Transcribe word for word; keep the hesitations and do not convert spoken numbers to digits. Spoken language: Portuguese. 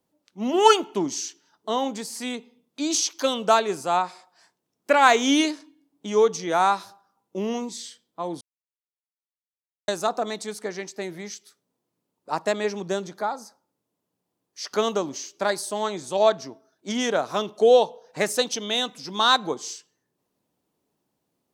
muitos hão de se escandalizar, trair e odiar uns aos outros. É exatamente isso que a gente tem visto, até mesmo dentro de casa. Escândalos, traições, ódio, ira, rancor, ressentimentos, mágoas.